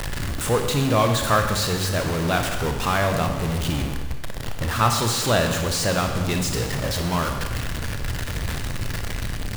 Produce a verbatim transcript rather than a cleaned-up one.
Fourteen dogs' carcasses that were left were piled up in a heap, and Hassel's sledge was set up against it as a mark.